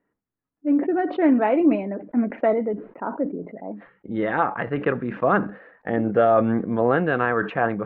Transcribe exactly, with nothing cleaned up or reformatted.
Thanks so much for inviting me, and I'm excited to talk with you today. Yeah, I think it'll be fun. And um, Melinda and I were chatting